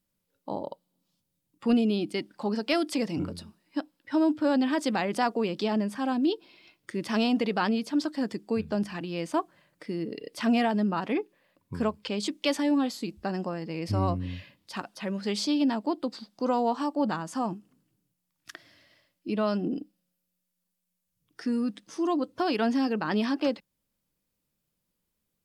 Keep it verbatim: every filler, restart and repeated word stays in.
어, 본인이 이제 거기서 깨우치게 된 음. 거죠. 혐, 혐오 표현을 하지 말자고 얘기하는 사람이 그 장애인들이 많이 참석해서 듣고 있던 자리에서 그 장애라는 말을 음. 그렇게 쉽게 사용할 수 있다는 거에 대해서 음. 자, 잘못을 시인하고 또 부끄러워하고 나서 이런 그 후로부터 이런 생각을 많이 하게 돼.